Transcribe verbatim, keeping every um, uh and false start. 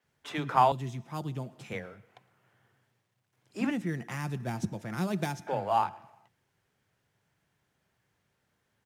two colleges, you probably don't care. Even if you're an avid basketball fan, I like basketball a lot.